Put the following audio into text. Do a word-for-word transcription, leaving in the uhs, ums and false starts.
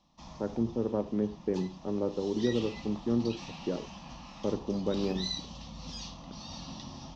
S'ha conservat més temps en la teoria de les funcions especials, per conveniència.